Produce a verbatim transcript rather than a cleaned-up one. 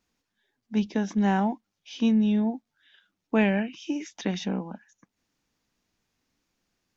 because now he knew where his treasure was.